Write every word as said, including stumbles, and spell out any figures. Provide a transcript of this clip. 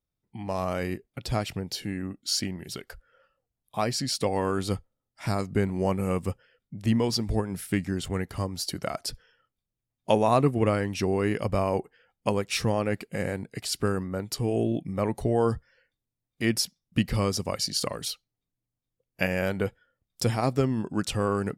my attachment to scene music. I C stars have been one of the most important figures when it comes to that. A lot of what I enjoy about electronic and experimental metalcore, it's because of I C stars. And to have them return